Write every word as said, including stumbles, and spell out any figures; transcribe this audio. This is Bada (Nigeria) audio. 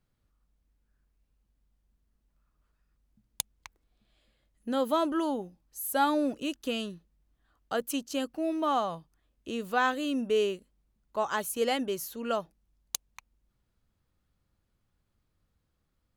Novembro são e quem oti tchekumo ivarimbe ko asielembe sulo.